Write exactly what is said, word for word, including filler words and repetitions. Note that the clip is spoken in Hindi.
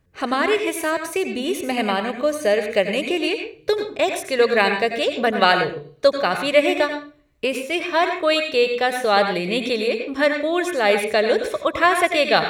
हमारे हिसाब से बीस मेहमानों को सर्व करने के लिए तुम एक्स किलोग्राम का केक बनवा लो तो काफ़ी रहेगा। इससे हर कोई केक का स्वाद लेने के लिए भरपूर स्लाइस का लुत्फ़ उठा सकेगा।